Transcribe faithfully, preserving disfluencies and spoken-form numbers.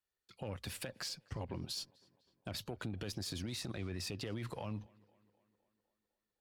or to fix problems. I've spoken to businesses recently where they said, yeah, we've got on